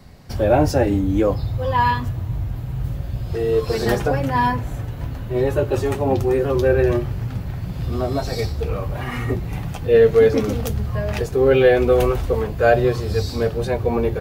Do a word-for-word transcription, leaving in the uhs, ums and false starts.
Esperanza y yo. Hola. Eh, pues buenas, en esta, buenas. En esta ocasión, como pudieron ver, en una masaje, eh, pues estuve leyendo unos comentarios y se, me puse en comunicación